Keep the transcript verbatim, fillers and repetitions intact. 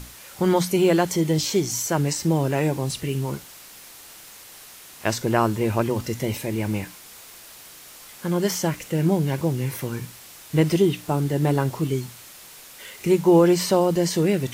Hon måste hela tiden kisa med smala ögonspringor. Jag skulle aldrig ha låtit dig följa med. Han hade sagt det många gånger förr, med drypande melankoli. Grigori sa det så övertygande.